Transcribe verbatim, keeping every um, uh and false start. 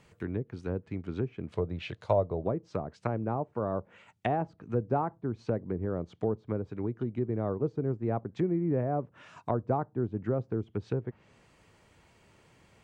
Doctor Nick is the head team physician for the Chicago White Sox. Time now for our Ask the Doctor segment here on Sports Medicine Weekly, giving our listeners the opportunity to have our doctors address their specific